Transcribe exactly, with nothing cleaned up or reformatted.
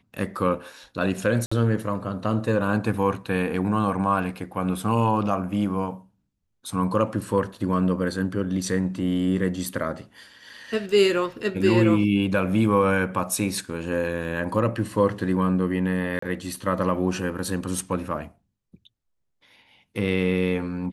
Ecco, la differenza secondo me fra un cantante veramente forte e uno normale è che quando sono dal vivo sono ancora più forti di quando per esempio li senti registrati. È vero, è E vero. lui dal vivo è pazzesco, cioè è ancora più forte di quando viene registrata la voce per esempio su Spotify. E,